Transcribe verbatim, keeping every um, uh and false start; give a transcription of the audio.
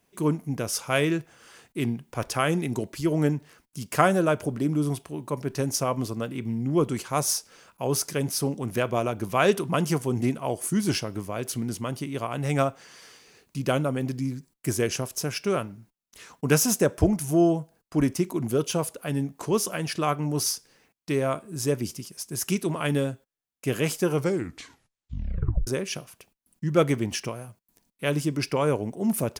gründen das Heil in Parteien, in Gruppierungen, die keinerlei Problemlösungskompetenz haben, sondern eben nur durch Hass, Ausgrenzung und verbaler Gewalt und manche von denen auch physischer Gewalt, zumindest manche ihrer Anhänger, die dann am Ende die Gesellschaft zerstören. Und das ist der Punkt, wo Politik und Wirtschaft einen Kurs einschlagen muss, der sehr wichtig ist. Es geht um eine gerechtere Welt, Gesellschaft, Übergewinnsteuer, ehrliche Besteuerung, Umverteilung.